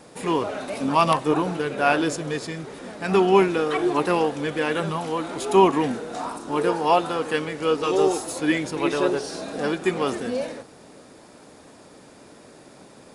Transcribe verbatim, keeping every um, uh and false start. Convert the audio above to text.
Floor in one of the room, that dialysis machine and the old uh, whatever, maybe I don't know, old store room, whatever, all the chemicals or the syringes or whatever, that everything was there.